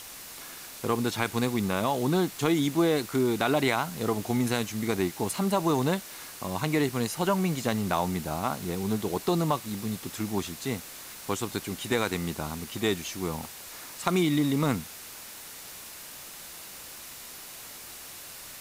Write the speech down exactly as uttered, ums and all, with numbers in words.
여러분들 잘 보내고 있나요? 오늘 저희 이 부에 그 날라리야 여러분 고민 사연 준비가 돼 있고 삼, 사 부에 오늘 어, 한겨레 신문의 서정민 기자님 나옵니다. 예, 오늘도 어떤 음악 이분이 또 들고 오실지 벌써부터 좀 기대가 됩니다. 한번 기대해 주시고요. 삼이일일님은